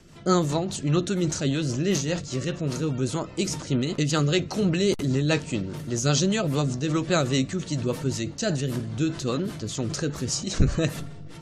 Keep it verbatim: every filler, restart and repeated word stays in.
invente une automitrailleuse légère qui répondrait aux besoins exprimés et viendrait combler les lacunes. Les ingénieurs doivent développer un véhicule qui doit peser quatre virgule deux tonnes, attention très précis,